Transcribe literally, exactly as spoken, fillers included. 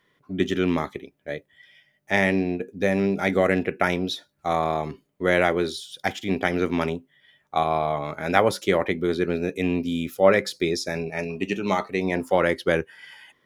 digital marketing, right? And then I got into times um, where I was actually in times of money, uh, and that was chaotic because it was in the forex space, and and digital marketing and forex were